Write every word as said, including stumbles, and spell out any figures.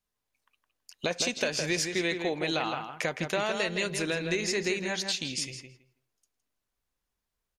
La città si descrive come la "capitale neozelandese dei narcisi".